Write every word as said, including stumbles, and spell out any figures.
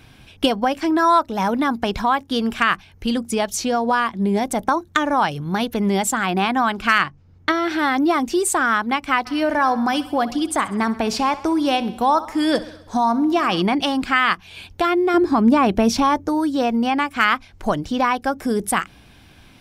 เก็บไว้ข้างนอกแล้วนำไปทอดกินค่ะพี่ลูกเจี๊ยบเชื่อว่าเนื้อจะต้องอร่อยไม่เป็นเนื้อทรายแน่นอนค่ะอาหารอย่างที่สามนะคะที่เราไม่ควรที่จะนำไปแช่ตู้เย็นก็คือหอมใหญ่นั่นเองค่ะการนำหอมใหญ่ไปแช่ตู้เย็นเนี่ยนะคะผลที่ได้ก็คือจะ